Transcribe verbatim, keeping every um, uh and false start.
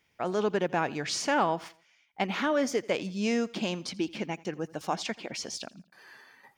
a little bit about yourself and how is it that you came to be connected with the foster care system?